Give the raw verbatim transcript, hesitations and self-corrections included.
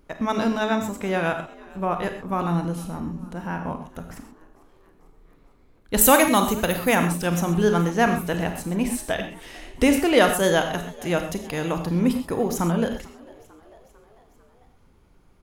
Man undrar vem som ska göra valanalysen det här året också. Jag såg att någon tippade Schenström som blivande jämställdhetsminister. Det skulle jag säga att jag tycker låter mycket osannolikt.